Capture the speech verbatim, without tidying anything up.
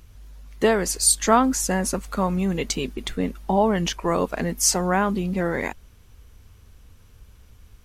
There is a strong sense of community between Orange Grove and its surrounding area.